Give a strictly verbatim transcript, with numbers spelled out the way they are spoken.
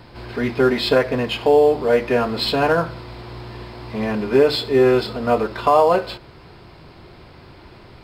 three thirty-second inch hole right down the center. And this is another collet.